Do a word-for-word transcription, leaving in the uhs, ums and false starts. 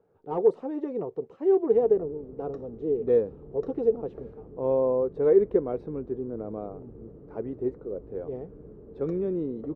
라고 사회적인 어떤 타협을 해야 된다는 건지 네. 어떻게 생각하십니까? 어, 제가 이렇게 말씀을 드리면 아마 음. 답이 될 것 같아요. 예. 정년이 육